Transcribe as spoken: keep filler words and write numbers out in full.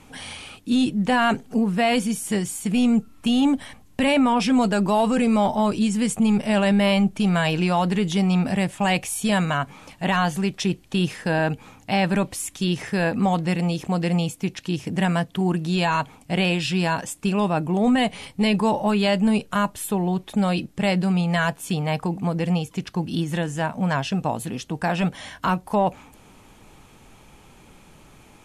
i da u vezi sa svim tim pre možemo da govorimo o izvesnim elementima ili određenim refleksijama različitih evropskih, modernih, modernističkih dramaturgija, režija, stilova glume, nego o jednoj apsolutnoj predominaciji nekog modernističkog izraza u našem pozorištu. Kažem, ako